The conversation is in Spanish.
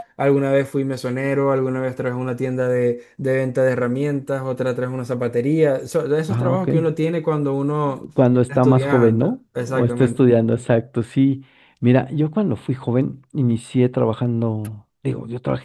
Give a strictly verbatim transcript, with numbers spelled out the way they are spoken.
Alguna vez fui mesonero, alguna vez trabajé en una tienda de, de venta de herramientas, otra trabajé en una zapatería. So- de esos Ah, trabajos ok. que uno tiene cuando uno Cuando está está más joven, estudiando. ¿no? O está Exactamente. estudiando, exacto, sí. Mira, yo cuando fui joven inicié trabajando, digo, yo trabajé